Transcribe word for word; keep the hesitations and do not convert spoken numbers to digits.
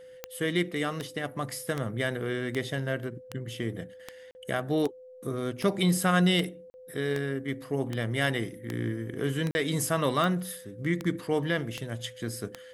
söyleyip de yanlış da yapmak istemem. Yani e, geçenlerde bir şeydi. Ya bu e, çok insani e, bir problem. Yani e, özünde insan olan büyük bir problem işin açıkçası.